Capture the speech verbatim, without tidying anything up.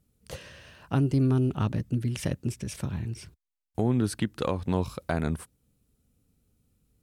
an dem man arbeiten will seitens des Vereins. Und es gibt auch noch einen